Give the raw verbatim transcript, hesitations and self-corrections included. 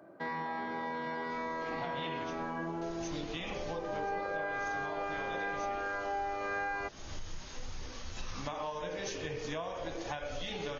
معارفش احتیاج به تبیین داره.